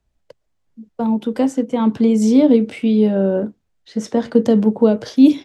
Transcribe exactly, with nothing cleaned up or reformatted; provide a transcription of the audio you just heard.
Ben, en tout cas, c'était un plaisir et puis euh, j'espère que tu as beaucoup appris.